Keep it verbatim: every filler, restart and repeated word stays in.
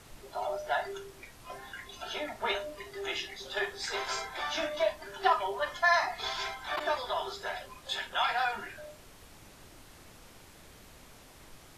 You win divisions two to six, you get double the cash. Double Dollars Day, tonight only.